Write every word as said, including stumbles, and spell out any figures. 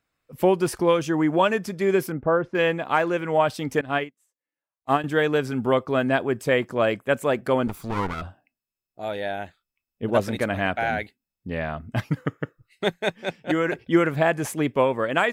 full disclosure, we wanted to do this in person. I live in Washington Heights. Andre lives in Brooklyn. That would take like, that's like going to Florida. Oh, yeah. It Enough wasn't going to happen. Bag. Yeah. you would you would have had to sleep over. And I